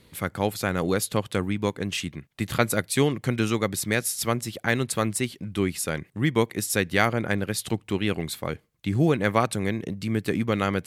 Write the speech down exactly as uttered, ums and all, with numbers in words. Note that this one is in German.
Verkauf seiner U S-Tochter Reebok entschieden. Die Transaktion könnte sogar bis März zweitausendeinundzwanzig durch sein. Reebok ist seit Jahren ein Restrukturierungsfall. Die hohen Erwartungen, die mit der Übernahme